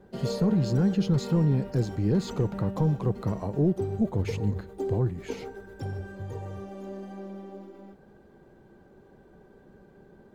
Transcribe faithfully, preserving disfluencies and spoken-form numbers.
Historii znajdziesz na stronie sbs.com.au ukośnik Polish.